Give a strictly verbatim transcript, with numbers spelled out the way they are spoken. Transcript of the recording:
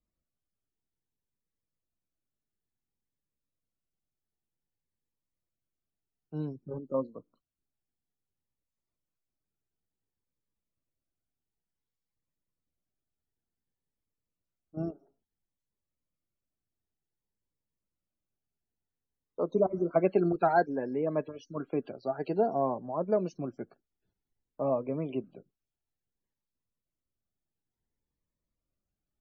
امم فهمت قصدك. امم قلت لي عايز الحاجات المتعادله اللي هي ما مش ملفته، صح كده؟ اه، معادله ومش ملفته. اه، جميل جدا.